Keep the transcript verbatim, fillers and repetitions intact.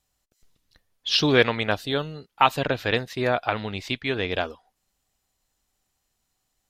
Su denominación hace referencia al municipio de Grado.